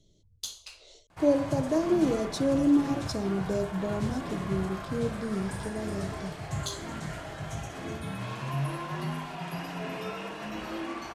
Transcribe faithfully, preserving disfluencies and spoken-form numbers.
Pol pa dano i Acholi maro camo dek boo ma kiguro ki odii ki layata.